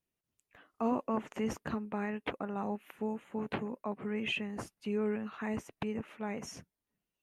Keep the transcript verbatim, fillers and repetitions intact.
All of this combined to allow full photo operations during high-speed flights.